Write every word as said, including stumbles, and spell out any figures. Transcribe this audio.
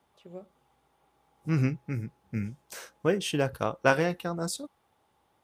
tu vois. Mhm, mhm, mhm. Oui, je suis d'accord. La réincarnation?